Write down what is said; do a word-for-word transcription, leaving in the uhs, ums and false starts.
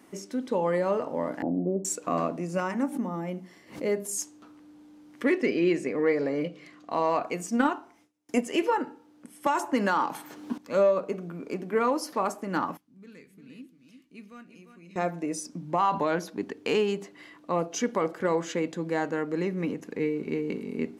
This tutorial or and this uh, design of mine, it's pretty easy, really. Uh, it's not, it's even fast enough. Uh, it, it grows fast enough, believe me. Even if we have these bubbles with eight uh, triple crochet together, believe me, it, it,